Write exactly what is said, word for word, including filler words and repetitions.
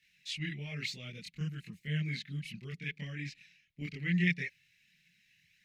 sweet water slide that's perfect for families, groups, and birthday parties. With the Wingate, they